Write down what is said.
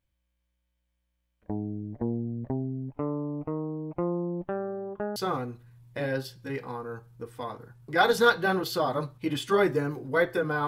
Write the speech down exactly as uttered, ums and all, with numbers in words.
Son as they honor the Father. God is not done with Sodom. He destroyed them, wiped them out.